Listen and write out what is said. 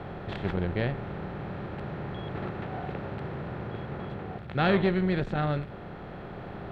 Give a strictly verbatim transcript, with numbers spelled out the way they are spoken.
okay? Now you're giving me the silent